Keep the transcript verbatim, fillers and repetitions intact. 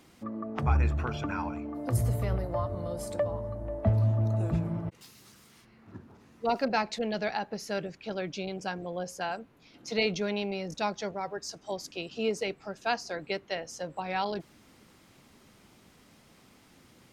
about his personality. What's the family want most of all? Closure. Welcome back to another episode of Killer Genes. I'm Melissa. Today joining me is Doctor Robert Sapolsky. He is a professor, get this, of biology